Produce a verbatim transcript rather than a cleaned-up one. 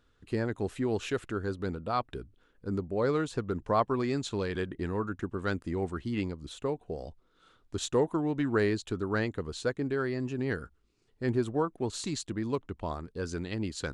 Mechanical fuel shifter has been adopted, and the boilers have been properly insulated in order to prevent the overheating of the stoke hole, the stoker will be raised to the rank of a secondary engineer, and his work will cease to be looked upon as in any sense